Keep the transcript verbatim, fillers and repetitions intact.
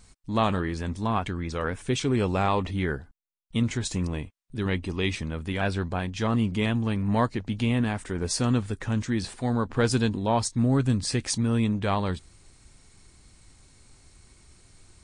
Lotteries and lotteries are officially allowed here. Interestingly, the regulation of the Azerbaijani gambling market began after the son of the country's former president lost more than six million dollars.